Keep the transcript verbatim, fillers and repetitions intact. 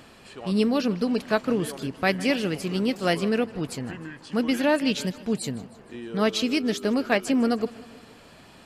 И не можем думать как русские, поддерживать или нет Владимира Путина. Мы безразличны к Путину. Но очевидно, что мы хотим много